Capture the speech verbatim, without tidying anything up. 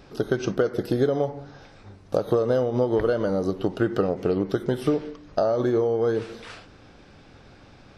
Tako već u petak igramo, tako da nemamo mnogo vremena za tu pripremu pred utakmicu, ali ovaj,